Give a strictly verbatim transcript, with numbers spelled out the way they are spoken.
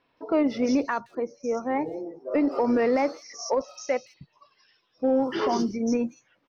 que Julie apprécierait une omelette aux cèpes pour son dîner.